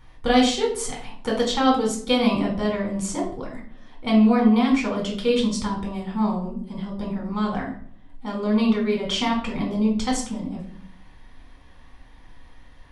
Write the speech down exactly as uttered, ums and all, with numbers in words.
But I should say that the child was getting a better and simpler and more natural education stopping at home and helping her mother, and learning to read a chapter in the New Testament every